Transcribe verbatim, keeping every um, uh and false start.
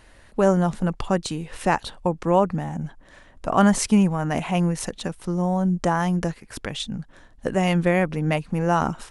well enough on a podgy, fat or broad man, but on a skinny one they hang with such a forlorn, dying duck expression that they invariably make me laugh.